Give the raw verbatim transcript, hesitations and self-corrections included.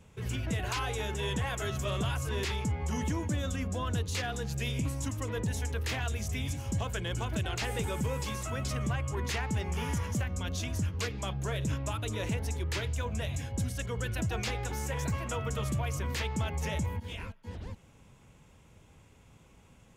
At higher than average velocity. Do you really wanna challenge these two from the district of Cali? Steve's huffing and puffing on headbanger boogies, switching like we're Japanese. Stack my cheeks, break my bread, bobbing your head till you break your neck. Two cigarettes after makeup sex, I can overdose twice and fake my death. Yeah.